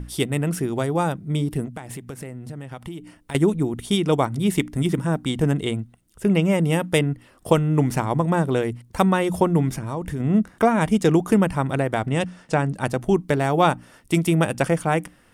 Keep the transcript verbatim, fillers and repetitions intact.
เขียนในหนังสือไว้ว่ามีถึง แปดสิบเปอร์เซ็นต์ ใช่ไหมครับที่อายุอยู่ที่ระหว่าง ยี่สิบถึงยี่สิบห้า ปีเท่านั้นเองซึ่งในแง่นี้เป็นคนหนุ่มสาวมากๆเลยทำไมคนหนุ่มสาวถึงกล้าที่จะลุกขึ้นมาทำอะไรแบบนี้อาจารย์อาจจะพูดไปแล้วว่าจริงๆมันอาจจะคล้าย